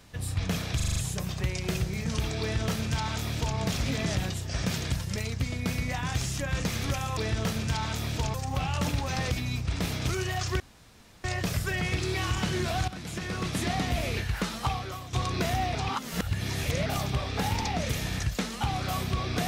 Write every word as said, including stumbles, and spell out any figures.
Someday you will not forget. Maybe I should throw will not fall away. Everything I learned today, all over me, all over me, all over me.